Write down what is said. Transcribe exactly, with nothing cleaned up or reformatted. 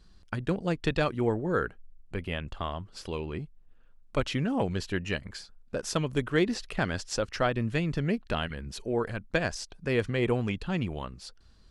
"I don't like to doubt your word," began Tom slowly, "but you know, Mister Jenks, that some of the greatest chemists have tried in vain to make diamonds, or, at best, they have made only tiny ones.